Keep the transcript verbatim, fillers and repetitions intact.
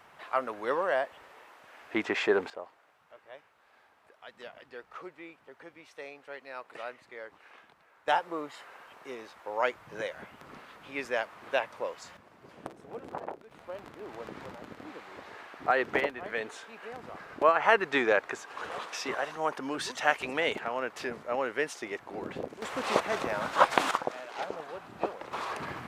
I don't know where we're at. He just shit himself. Okay. I, there, there could be there could be stains right now because I'm scared. That moose is right there. He is that that close. So what does my good friend do when, when I see the moose? I abandoned Vince. He bails on me. Well, I had to do that because, see, I didn't want the moose attacking me. I wanted to. I wanted Vince to get gored. Moose puts his head down, and I don't know what he's doing.